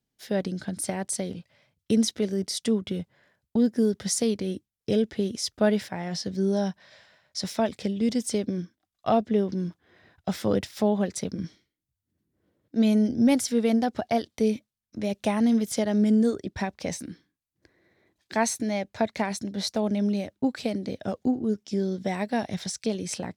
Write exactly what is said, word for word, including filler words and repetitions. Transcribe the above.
opført i en koncertsal, indspillet i et studie, udgivet på C D, L P, Spotify osv., så folk kan lytte til dem, opleve dem og få et forhold til dem. Men mens vi venter på alt det, vil jeg gerne invitere dig med ned i papkassen. Resten af podcasten består nemlig af ukendte og uudgivede værker af forskellige slags.